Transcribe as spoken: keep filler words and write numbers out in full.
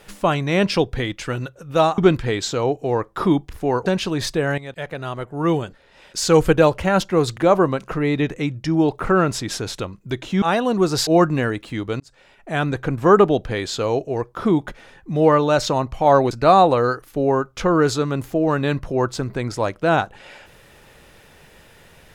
financial patron, the Cuban peso, or coup, for essentially staring at economic ruin. So Fidel Castro's government created a dual currency system. The Cuban island was ordinary Cubans, and the convertible peso, or cuc, more or less on par with dollar for tourism and foreign imports and things like that.